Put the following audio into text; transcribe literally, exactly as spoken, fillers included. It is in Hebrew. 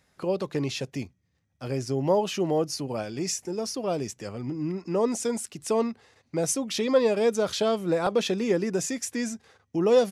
קרוא אותו כנישתי. הרי זה הומור שהוא מאוד סוריאליסט, לא סוריאליסטי, אבל נונסנס קיצון מהסוג שאם אני אראה את זה עכשיו לאבא שלי, יליד ה-שישים, הוא לא יבין